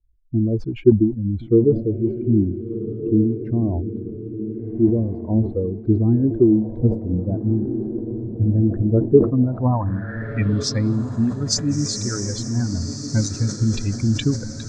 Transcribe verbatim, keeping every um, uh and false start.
unless it should be in the service of his king, King Charles, who was also desired to leave Tuscany that night, and then conducted from the dwelling in the same needlessly mysterious manner as he had been taken to it.